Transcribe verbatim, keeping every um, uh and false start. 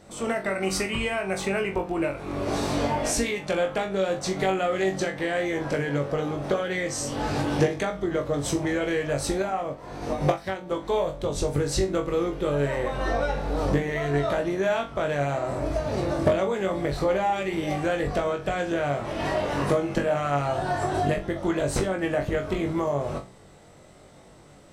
Es una carnicería nacional y popular. Sí, tratando de achicar la brecha que hay entre los productores del campo y los consumidores de la ciudad, bajando costos, ofreciendo productos de, de, de calidad para, para bueno, mejorar y dar esta batalla contra la especulación, el agiotismo.